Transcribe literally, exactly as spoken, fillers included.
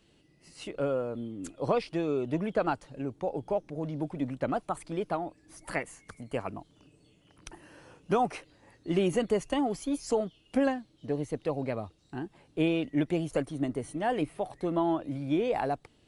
Euh, rush de, de glutamate. Le corps produit beaucoup de glutamate parce qu'il est en stress, littéralement. Donc, les intestins aussi sont pleins de récepteurs au GABA. Hein, et le péristaltisme intestinal est fortement lié à la